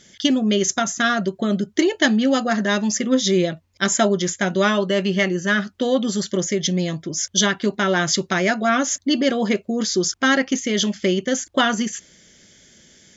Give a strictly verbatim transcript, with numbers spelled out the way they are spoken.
que no mês passado, quando trinta mil aguardavam cirurgia. A saúde estadual deve realizar todos os procedimentos, já que o Palácio Paiaguás liberou recursos para que sejam feitas quase